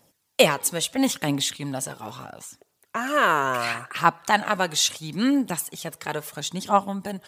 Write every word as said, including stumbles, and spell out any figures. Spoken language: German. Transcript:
Er hat zum Beispiel nicht reingeschrieben, dass er Raucher ist. Ah. Hab dann aber geschrieben, dass ich jetzt gerade frisch nicht rauchen bin